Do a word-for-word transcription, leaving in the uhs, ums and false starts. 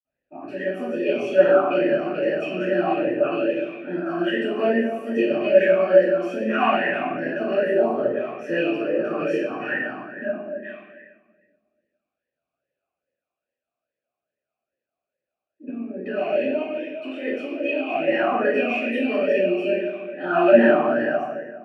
啊，就是自己也希望变得特别的青春啊，有活力。嗯，可能是就跟自己的那个时候的这种心态啊什么的特别符合，所以就特别喜欢看这样的人。嗯，对，因为就是其实电影演员或者电视剧的那些明星，呃，也蛮多的。